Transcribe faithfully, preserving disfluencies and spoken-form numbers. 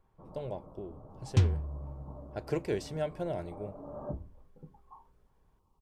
했던 것 같고, 사실 아, 그렇게 열심히 한 편은 아니고